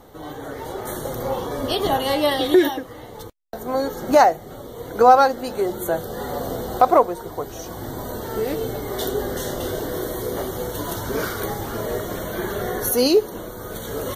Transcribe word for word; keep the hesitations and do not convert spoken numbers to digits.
Ветер, я, я, я. Я. Голова двигается. Попробуй, если хочешь. See?